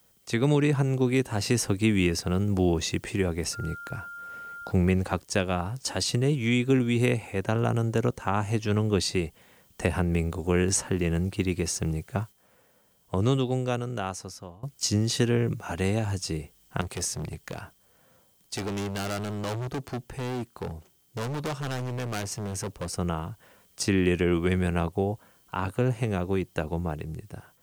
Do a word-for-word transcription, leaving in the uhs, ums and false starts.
지금 우리 한국이 다시 서기 위해서는 무엇이 필요하겠습니까? 국민 각자가 자신의 유익을 위해 해달라는 대로 다 해주는 것이 대한민국을 살리는 길이겠습니까? 어느 누군가는 나서서 진실을 말해야 하지 않겠습니까? 지금 이 나라는 너무도 부패해 있고 너무도 하나님의 말씀에서 벗어나 진리를 외면하고 악을 행하고 있다고 말입니다.